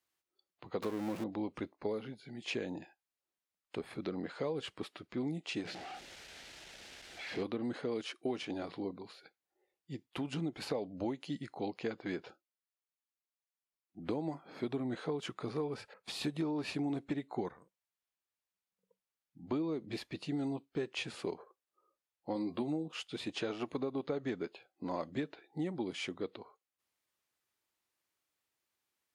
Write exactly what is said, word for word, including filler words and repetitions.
по которой можно было предположить замечание, то Федор Михайлович поступил нечестно. Федор Михайлович очень озлобился и тут же написал бойкий и колкий ответ. Дома Федору Михайловичу казалось, все делалось ему наперекор. Было без пяти минут пять часов. Он думал, что сейчас же подадут обедать, но обед не был еще готов.